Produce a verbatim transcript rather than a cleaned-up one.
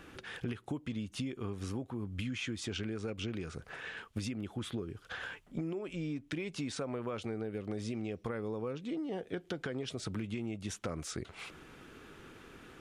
легко перейти в звук бьющегося железа об железо в зимних условиях. Ну и третье, и самое важное, наверное, зимнее правило вождения – это, конечно, соблюдение дистанции.